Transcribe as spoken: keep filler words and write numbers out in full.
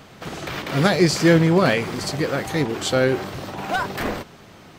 And that is the only way, is to get that cable. So